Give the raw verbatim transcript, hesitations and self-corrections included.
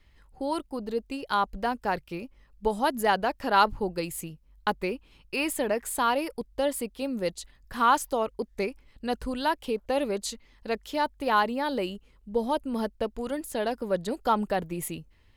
ਹੋਰ ਕੁਦਰਤੀ ਆਪਦਾ ਕਰਕੇ ਬਹੁਤ ਜ਼ਿਆਦਾ ਖ਼ਰਾਬ ਹੋ ਗਈ ਸੀ ਅਤੇ ਇਹ ਸੜਕ ਸਾਰੇ ਉੱਤਰ ਸਿੱਕਮ ਵਿੱਚ ਖ਼ਾਸ ਤੌਰ ਉੱਤੇ ਨਥੂਲਾ ਖੇਤਰ ਵਿੱਚ ਰੱਖਿਆ ਤਿਆਰੀਆਂ ਲਈ ਬਹੁਤ ਮਹੱਤਵਪੂਰਨ ਸੜਕ ਵਜੋਂ ਕੰਮ ਕਰਦੀ ਸੀ।